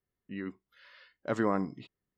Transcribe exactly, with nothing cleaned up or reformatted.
you, everyone